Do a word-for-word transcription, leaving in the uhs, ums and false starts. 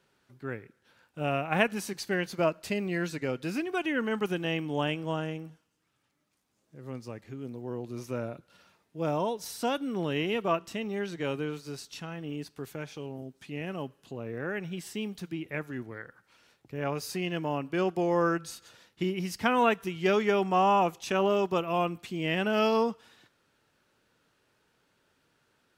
Great. Uh, I had this experience about ten years ago. Does anybody remember the name Lang Lang? Everyone's like, who in the world is that? Well, suddenly, about ten years ago, there was this Chinese professional piano player, and he seemed to be everywhere. Okay, I was seeing him on billboards. He, he's kind of like the Yo-Yo Ma of cello, but on piano.